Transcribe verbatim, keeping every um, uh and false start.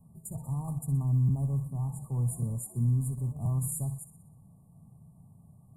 To add to my metal crash course list, the music of L. Sex